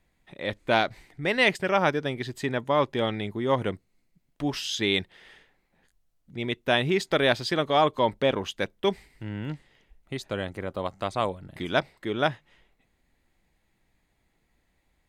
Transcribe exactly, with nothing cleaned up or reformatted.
että meneekö ne rahat jotenkin sitten sinne valtion niin kuin johdon pussiin. Nimittäin historiassa silloin, kun Alko on perustettu. Mm. Historiankirjat ovat taas auenneet. Kyllä, kyllä.